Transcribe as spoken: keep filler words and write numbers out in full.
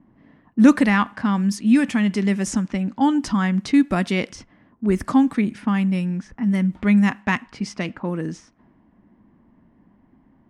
Look at outcomes. You are trying to deliver something on time, to budget, with concrete findings, and then bring that back to stakeholders.